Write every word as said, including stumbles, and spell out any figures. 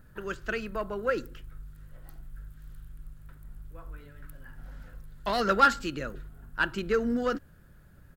It was three bob a week. What were you doing for that? Oh, there was to do. And to do more